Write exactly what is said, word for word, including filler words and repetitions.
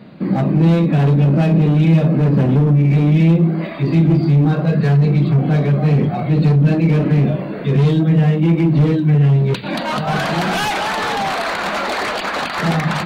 अपने कार्यकर्ता के लिए, अपने सहयोगी के लिए किसी भी सीमा तक जाने की क्षमता करते हैं। अपनी चिंता नहीं करते कि रेल में जाएंगे कि जेल में जाएंगे।